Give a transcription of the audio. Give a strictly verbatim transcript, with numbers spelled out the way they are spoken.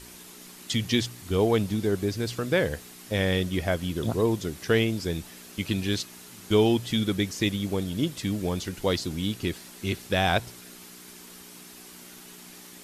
to just go and do their business from there. And you have either yeah. roads or trains, and you can just go to the big city when you need to, once or twice a week, if if that.